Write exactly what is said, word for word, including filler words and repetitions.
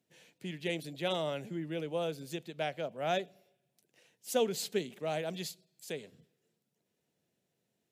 Peter, James, and John, who he really was, and zipped it back up, right? So to speak, right? I'm just saying.